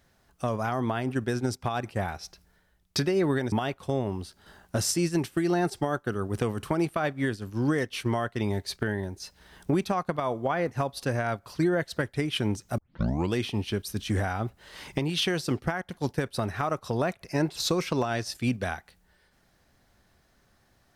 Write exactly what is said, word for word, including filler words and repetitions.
of our Mind Your Business podcast. Today we're going to Mike Holmes, a seasoned freelance marketer with over twenty-five years of rich marketing experience. We talk about why it helps to have clear expectations about relationships that you have, and he shares some practical tips on how to collect and socialize feedback.